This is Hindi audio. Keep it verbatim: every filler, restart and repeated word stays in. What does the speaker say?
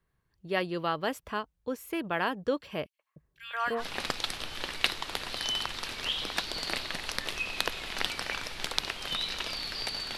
या युवावस्था उससे बड़ा दुख है।